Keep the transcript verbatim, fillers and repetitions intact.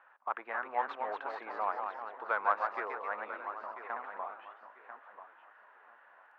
I began once more to see light, although my skill I knew might not count much.